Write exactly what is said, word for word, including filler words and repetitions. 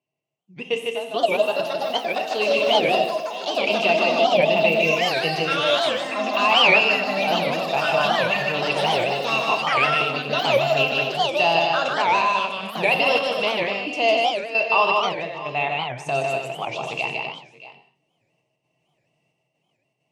all the characters are there, so it's like flushes again.